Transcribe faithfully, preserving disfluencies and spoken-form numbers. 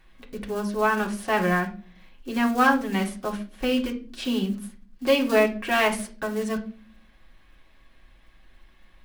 It was one of several. In a wilderness of faded chintz, they were dressed a little